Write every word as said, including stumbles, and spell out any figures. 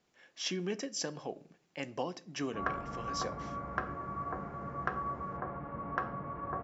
She rented some home and bought jewellery for herself.